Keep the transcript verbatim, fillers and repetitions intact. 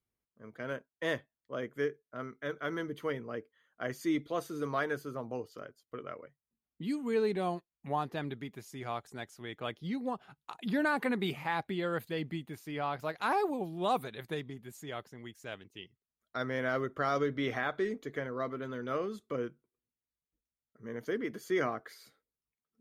I'm kind of eh. Like the, I'm I'm in between. Like I see pluses and minuses on both sides. Put it that way. You really don't want them to beat the Seahawks next week. Like you want, you're not going to be happier if they beat the Seahawks. Like I will love it if they beat the Seahawks in week seventeen. I mean, I would probably be happy to kind of rub it in their nose, but I mean, if they beat the Seahawks,